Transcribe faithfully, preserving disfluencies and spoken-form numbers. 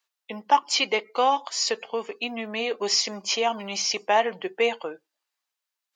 Une partie des corps se trouve inhumée au cimetière municipal de Peyreux.